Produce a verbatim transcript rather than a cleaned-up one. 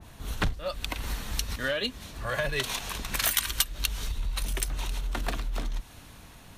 Oh, you ready? Ready.